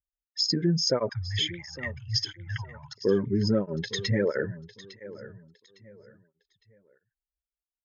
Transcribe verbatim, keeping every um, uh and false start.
Students south of Michigan and east of Mill were rezoned to Taylor.